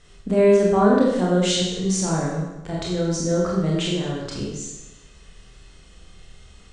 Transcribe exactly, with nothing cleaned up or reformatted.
There is a bond of fellowship in sorrow that knows no conventionalities.